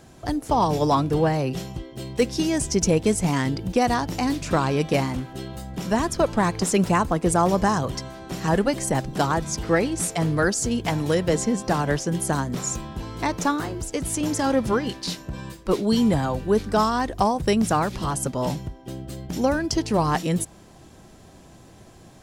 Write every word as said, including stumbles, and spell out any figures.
and fall along the way. The key is to take his hand, get up, and try again. That's what practicing Catholic is all about. How to accept God's grace and mercy and live as His daughters and sons. At times, it seems out of reach, but we know with God, all things are possible. Learn to draw in